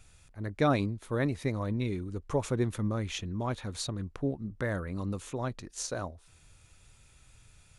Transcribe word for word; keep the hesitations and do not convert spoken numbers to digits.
And again, for anything I knew, the proffered information might have some important bearing on the flight itself.